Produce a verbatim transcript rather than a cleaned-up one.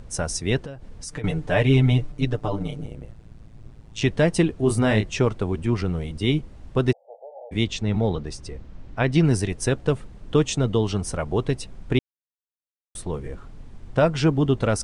со света с комментариями и дополнениями. Читатель узнает чертову дюжину идей по достижению вечной молодости. Один из рецептов точно должен сработать при условиях. Также будут рассказаны